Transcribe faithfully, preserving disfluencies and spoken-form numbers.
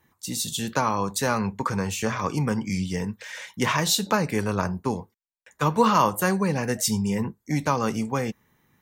即使知道这样不可能学好一门语言，也还是败给了懒惰。搞不好在未来的几年遇到了一位